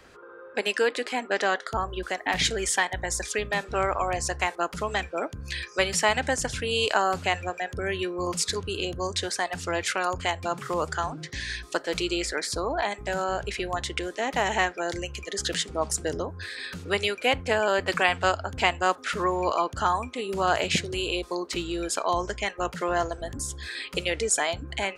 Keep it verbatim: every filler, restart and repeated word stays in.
When you go to canva dot com, you can actually sign up as a free member or as a Canva Pro member. When you sign up as a free uh, Canva member, you will still be able to sign up for a trial Canva Pro account for thirty days or so. And uh, if you want to do that, I have a link in the description box below. When you get uh, the Canva, uh, Canva Pro account, you are actually able to use all the Canva Pro elements in your design, and